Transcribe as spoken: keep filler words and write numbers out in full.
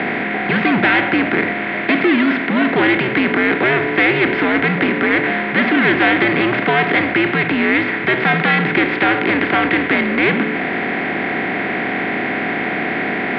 Using bad paper. If you use poor quality paper or very absorbent paper, this will result in ink spots and paper tears that sometimes get stuck in the fountain pen nib.